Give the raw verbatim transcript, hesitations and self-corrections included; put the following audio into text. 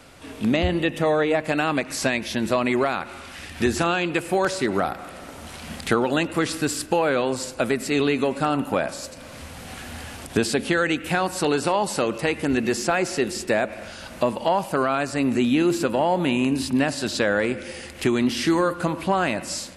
Mandatory economic sanctions on Iraq, designed to force Iraq to relinquish the spoils of its illegal conquest. The Security Council has also taken the decisive step of authorizing the use of all means necessary to ensure compliance